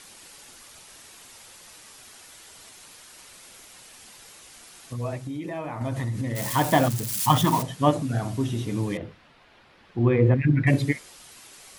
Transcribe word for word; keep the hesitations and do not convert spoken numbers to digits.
هو تقيل قوي عامة، حتى لو عشرة اشخاص ما يعرفوش يشيلوه يعني. وزمان ما كانش فيه